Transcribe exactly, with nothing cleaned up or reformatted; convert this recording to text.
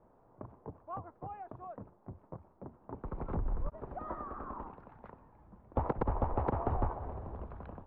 Brauche Feuerschutz!